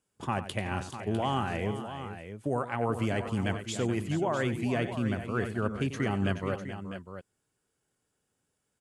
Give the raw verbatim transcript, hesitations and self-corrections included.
podcast live for our V I P members. So if you are a V I P member, if you're a Patreon member,